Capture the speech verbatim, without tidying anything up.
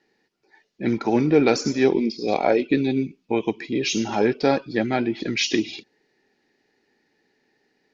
Im Grunde lassen wir unsere eigenen europäischen Halter jämmerlich im Stich.